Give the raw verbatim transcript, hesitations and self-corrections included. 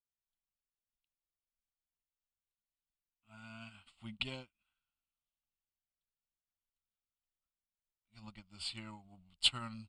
Uh, if we get, we can look at this here, we'll turn